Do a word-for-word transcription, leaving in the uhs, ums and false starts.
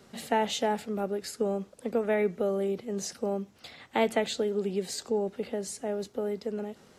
Fast shaft from public school. I got very bullied in school. I had to actually leave school because I was bullied in the night.